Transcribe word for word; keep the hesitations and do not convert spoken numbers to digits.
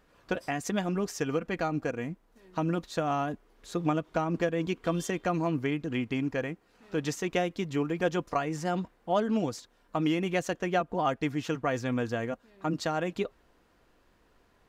तो ऐसे में हम लोग सिल्वर पे काम कर रहे हैं, हम लोग मतलब काम कर रहे हैं कि कम से कम हम वेट रिटेन करें, तो जिससे क्या है कि ज्वेलरी का जो प्राइस है हम ऑलमोस्ट, हम ये नहीं कह सकते कि आपको आर्टिफिशियल प्राइस में मिल जाएगा, हम चाह रहे हैं कि